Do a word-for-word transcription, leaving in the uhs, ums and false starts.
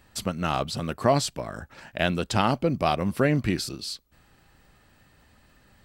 knobs on the crossbar and the top and bottom frame pieces.